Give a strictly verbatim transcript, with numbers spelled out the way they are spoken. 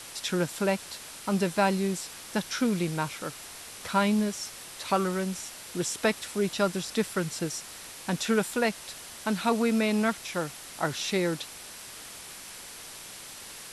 to reflect on the values that truly matter: kindness, tolerance, respect for each other's differences, and to reflect on how we may nurture our shared